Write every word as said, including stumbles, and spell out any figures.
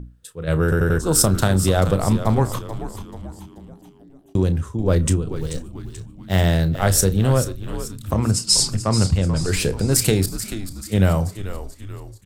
whatever. Still sometimes, yeah, but I'm I'm more in who I do it with. And I said, you know what? If I'm gonna if I'm gonna pay a membership, in this case, you know,